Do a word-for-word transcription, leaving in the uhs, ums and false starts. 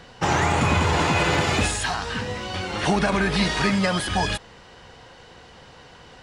さあ フォーダブリューディー プレミアムスポーツ